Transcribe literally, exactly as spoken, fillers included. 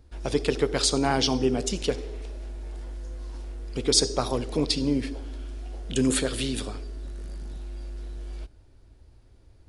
avec quelques personnages emblématiques, mais que cette parole continue de nous faire vivre.